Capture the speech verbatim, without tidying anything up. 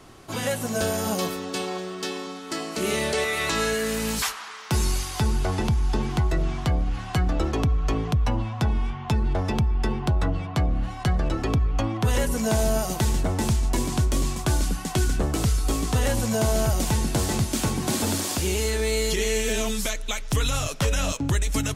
With love, here it is. With love, with love, here it is. Yeah, I'm back like Thriller, get up, ready for the